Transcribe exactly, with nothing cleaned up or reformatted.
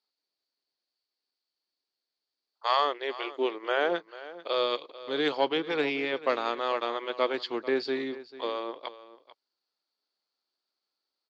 हाँ, नहीं बिल्कुल, मैं अ, मेरी हॉबी भी रही है पढ़ाना-वढ़ाना, मैं काफ़ी छोटे से ही अ, अप